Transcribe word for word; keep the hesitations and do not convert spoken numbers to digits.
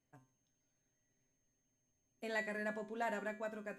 En la carrera popular habrá cuatro categorías.